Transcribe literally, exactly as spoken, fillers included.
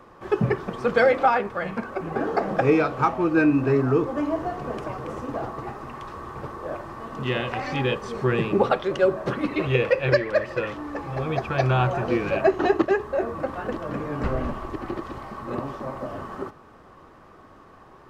It's a very fine print. They are tougher than they look. Well, they have that print, so I can see that. Yeah. Yeah, I see that spraying. Watch it go. Yeah, everywhere. So well, let me try not to do that.